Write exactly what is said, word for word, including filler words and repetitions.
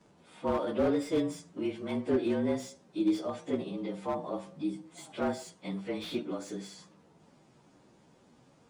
For adolescents with mental illness, it is often in the form of distrust and friendship losses.